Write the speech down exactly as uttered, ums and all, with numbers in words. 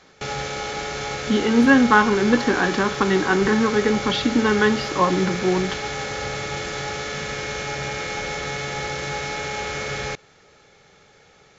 Die Inseln waren im Mittelalter von den Angehörigen verschiedener Mönchsorden bewohnt.